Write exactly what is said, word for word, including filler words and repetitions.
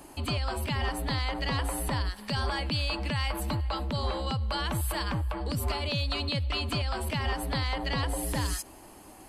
Дело скоростная трасса, в голове играет звук помпового баса. Ускорению нет предела, скоростная трасса.